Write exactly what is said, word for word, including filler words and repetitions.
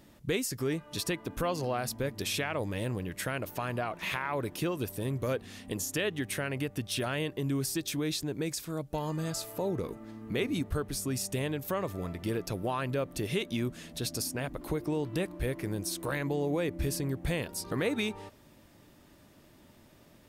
Basically, just take the puzzle aspect of Shadow Man when you're trying to find out how to kill the thing, but instead you're trying to get the giant into a situation that makes for a bomb-ass photo. Maybe you purposely stand in front of one to get it to wind up to hit you, just to snap a quick little dick pic and then scramble away pissing your pants. Or maybe